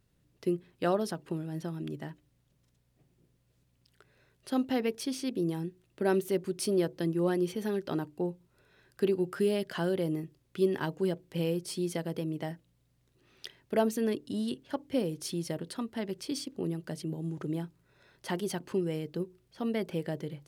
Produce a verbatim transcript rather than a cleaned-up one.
등 여러 작품을 완성합니다. 천팔백칠십이 년 브람스의 부친이었던 요한이 세상을 떠났고 그리고 그해 가을에는 빈 아구 협회의 지휘자가 됩니다. 브람스는 이 협회의 지휘자로 천팔백칠십오 년까지 머무르며 자기 작품 외에도 선배 대가들의